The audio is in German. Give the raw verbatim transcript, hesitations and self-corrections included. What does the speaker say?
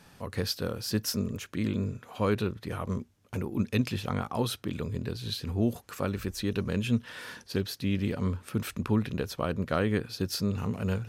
Orchester sitzen und spielen heute, die haben eine unendlich lange Ausbildung hinter sich, sind hochqualifizierte Menschen. Selbst die, die am fünften Pult in der zweiten Geige sitzen, haben eine